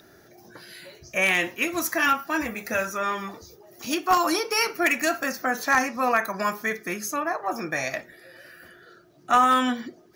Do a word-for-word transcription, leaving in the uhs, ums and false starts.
And it was kind of funny because um he bowled, he did pretty good for his first try. He bowled like a one fifty, so that wasn't bad. Um,